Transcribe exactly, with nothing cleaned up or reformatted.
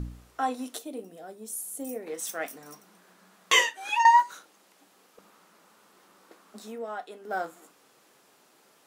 Are you kidding me? Are you serious right now? Yeah. You are in love.